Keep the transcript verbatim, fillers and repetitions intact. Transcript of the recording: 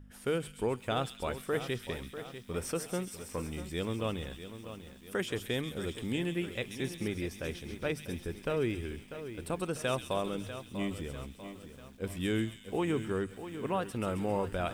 First broadcast by Fresh F M with assistance from New Zealand On Air. Fresh F M is a community access media station based in Te Tauihu, the top of the South Island, New Zealand. If you or your group would like to know more about